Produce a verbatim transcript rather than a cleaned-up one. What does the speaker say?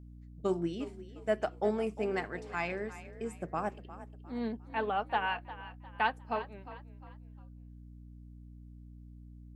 belief that the only thing that retires is the body. Mm, I love that. That's potent.